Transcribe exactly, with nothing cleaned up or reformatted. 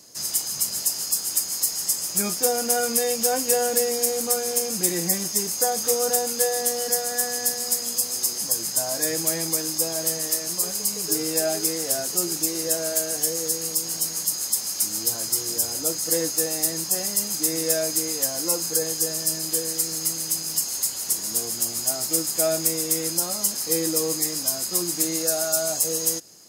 Yukana me gayare moy virgencita curandera. Voltare moy voltare moy gaya gaya tus gaya hai. Gaya gaya log presente, gaya gaya log presente. Ilumina tus caminos, ilumina tus viajes.